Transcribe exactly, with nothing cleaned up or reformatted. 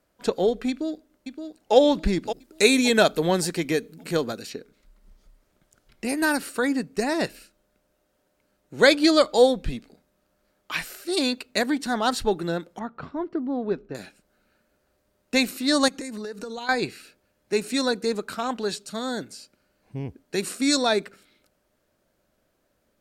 to old people? People, old people, eighty and up, the ones that could get killed by the ship. They're not afraid of death. Regular old people, I think every time I've spoken to them, are comfortable with death. They feel like they've lived a life. They feel like they've accomplished tons. Hmm. They feel like